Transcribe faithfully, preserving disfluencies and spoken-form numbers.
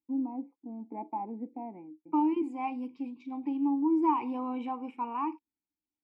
mas com preparos diferentes. Pois é, e aqui a gente não tem munguzá. E eu já ouvi falar